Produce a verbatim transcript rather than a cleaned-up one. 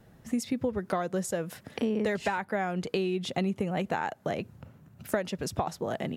these people regardless of age. Their background, age, anything like that. Like, friendship is possible at any